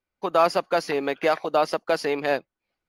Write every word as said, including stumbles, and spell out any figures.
खुदा सबका सेम है? क्या खुदा सबका सेम है?